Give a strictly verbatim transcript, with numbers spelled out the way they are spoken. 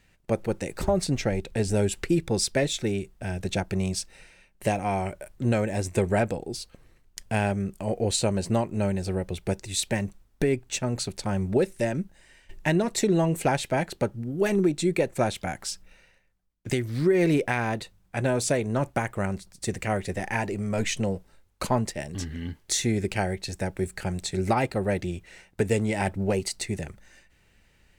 But what they concentrate is those people, especially uh, the Japanese, that are known as the rebels, um, or, or some is not known as the rebels, but you spend big chunks of time with them, and not too long flashbacks, but when we do get flashbacks, they really add, and I was saying not background to the character, they add emotional content mm-hmm. to the characters that we've come to like already, but then you add weight to them.